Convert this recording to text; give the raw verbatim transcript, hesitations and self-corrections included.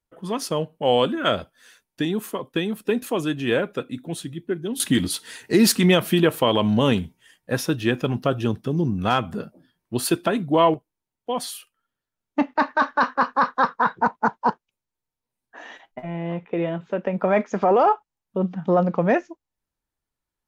acusação. Olha, tenho, tenho, tento fazer dieta e conseguir perder uns quilos. Eis que minha filha fala, mãe, essa dieta não está adiantando nada. Você tá igual. Posso? É, criança tem... Como é que você falou? Lá no começo?